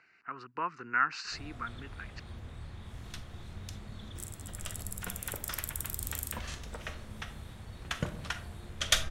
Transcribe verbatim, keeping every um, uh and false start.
I was above the Nares Sea by midnight.